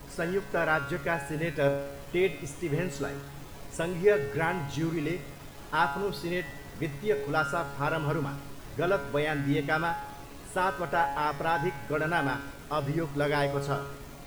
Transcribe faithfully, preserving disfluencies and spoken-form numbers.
संयुक्त राज्यका senator Ted स्टिभेन्सलाई संघीय ग्रान्ड ज्युरीले आफ्नो सिनेट वित्तीय खुलासा फारमहरूमा गलत बयान दिएकामा सातवटा आपराधिक गणनामा अभियोग लगाएको छ।